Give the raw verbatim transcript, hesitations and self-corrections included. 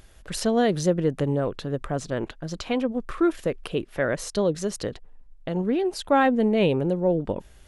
Priscilla exhibited the note to the president as a tangible proof that Kate Ferris still existed, and reinscribed the name in the roll book.